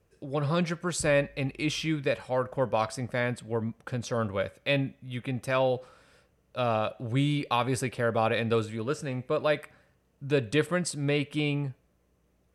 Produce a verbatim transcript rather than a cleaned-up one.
one hundred percent an issue that hardcore boxing fans were concerned with. And you can tell uh, we obviously care about it, and those of you listening, but like the difference making